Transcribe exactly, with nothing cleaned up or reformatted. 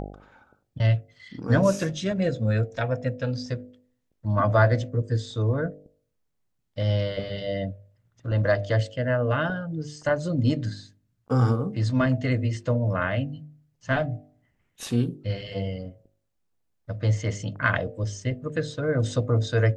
É. Não, Mas, outro dia mesmo, eu estava tentando ser uma vaga de professor, é, deixa eu lembrar aqui, acho que era lá nos Estados Unidos. aham, Fiz uma entrevista online, sabe? sim. Eu pensei assim, ah, eu vou ser professor, eu sou professor